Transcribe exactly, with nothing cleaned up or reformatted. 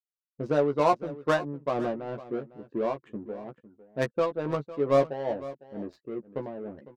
As I was often threatened by my master with the auction block, I felt I must give up all and escape for my life.